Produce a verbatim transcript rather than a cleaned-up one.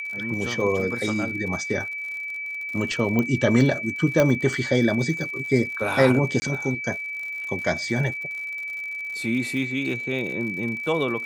Hay mucho, mucho personal. Hay demasiado. Mucho, muy, y también la, tú también te fijas en la música, porque claro, hay algunos que son con, con canciones. Po. Sí, sí, sí, es que en, en todo lo